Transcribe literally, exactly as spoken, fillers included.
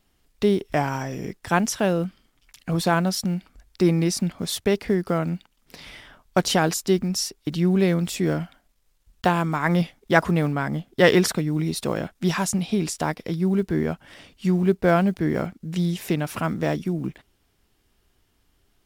Det er øh, Grantræet hos Andersen, det er Nissen hos Spækhøkeren, og Charles Dickens, Et juleeventyr. Der er mange, jeg kunne nævne mange. Jeg elsker julehistorier. Vi har sådan en hel stak af julebøger, julebørnebøger, vi finder frem hver jul.